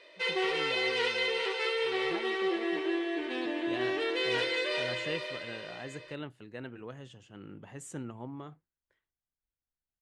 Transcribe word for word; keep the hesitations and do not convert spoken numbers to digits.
يعني انا انا شايف، آه، عايز اتكلم في الجانب الوحش عشان بحس ان هما